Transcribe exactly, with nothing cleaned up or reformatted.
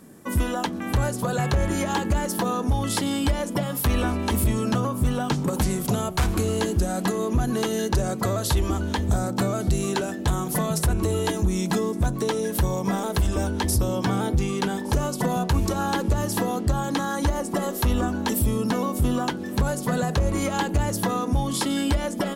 First for Liberia, guys for motion, yes, then feel em. If you know, feel em. But if not package, I go manage, I call Shima, I call dealer. And for certain, we go party for my villa, so my dinner. Just for Abuja, guys for Ghana, yes, then feel em. If you know, feel em. First for Liberia, guys for motion, yes, then